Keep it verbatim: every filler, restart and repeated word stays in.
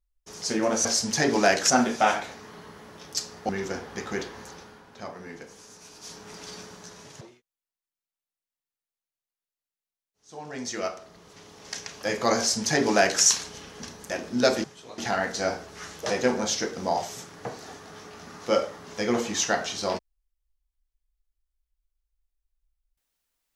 So you want to set some table leg, sand it back, or remove a liquid to help remove it. Someone rings you up, they've got some table legs, they're lovely character, they don't want to strip them off, but they've got a few scratches on.